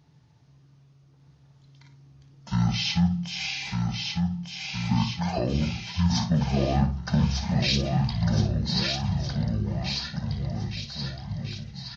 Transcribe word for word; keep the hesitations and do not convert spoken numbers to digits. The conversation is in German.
Der Sitz der County-Verwaltungsverwaltung